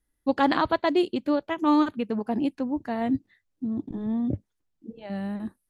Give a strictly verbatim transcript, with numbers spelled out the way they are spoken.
Bukan apa tadi itu tenot gitu, bukan itu, bukan. Mm-mm. Iya.